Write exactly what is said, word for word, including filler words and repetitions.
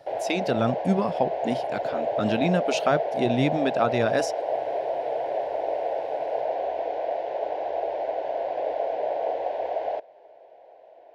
jahrzehntelang überhaupt nicht erkannt. Angelina beschreibt ihr Leben mit A D H S